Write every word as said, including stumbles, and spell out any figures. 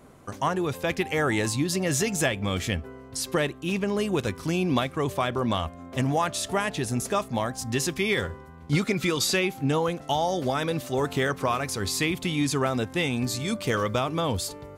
onto affected areas using a zigzag motion. Spread evenly with a clean microfiber mop and watch scratches and scuff marks disappear. You can feel safe knowing all Weiman Floor Care products are safe to use around the things you care about most.